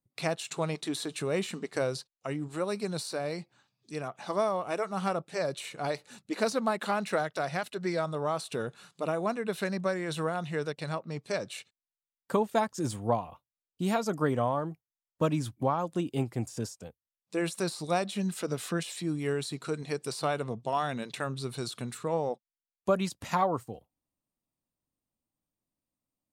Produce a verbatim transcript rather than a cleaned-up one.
catch twenty-two situation, because are you really going to say, you know, hello, I don't know how to pitch. I, because of my contract, I have to be on the roster, but I wondered if anybody is around here that can help me pitch. Koufax is raw. He has a great arm, but he's wildly inconsistent. There's this legend for the first few years he couldn't hit the side of a barn in terms of his control. But he's powerful.